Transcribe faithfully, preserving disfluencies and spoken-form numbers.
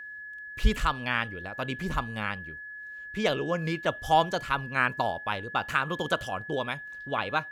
พี่ทำงานอยู่แล้วตอนนี้พี่ทำงานอยู่พี่อยากรู้ว่านิดจะพร้อมจะทำงานต่อไปหรือเปล่าถามตรงๆจะถอนตัวไหมไหวปะ